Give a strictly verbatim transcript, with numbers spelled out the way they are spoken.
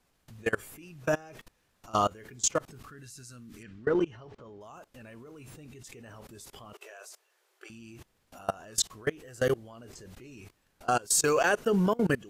their feedback, uh, their constructive criticism. It really helped a lot, and I really think it's going to help this podcast be uh, as great as I want it to be. Uh, so at the moment,